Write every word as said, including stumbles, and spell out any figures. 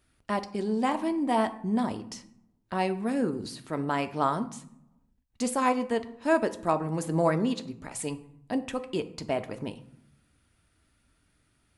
At eleven that night, I rose from my glance, decided that Herbert's problem was the more immediately pressing, and took it to bed with me.